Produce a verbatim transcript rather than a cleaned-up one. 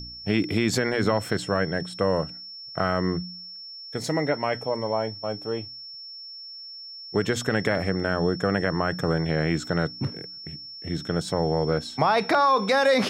He he's in his office right next door. Um, can someone get Michael on the line, line three? We're just gonna get him now. We're gonna get Michael in here. He's gonna he, he's gonna solve all this. Michael, getting